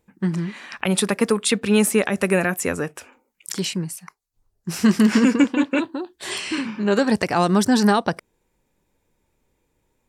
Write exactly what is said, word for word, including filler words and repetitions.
Uh-huh. A niečo takéto určite prinesie aj tá generácia Z. Tešíme sa. No dobre, tak ale možno, že naopak.